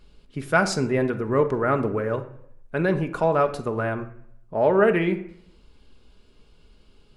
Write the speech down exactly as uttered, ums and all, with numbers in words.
He fastened the end of the rope around the whale, and then he called out to the lamb, "All ready!"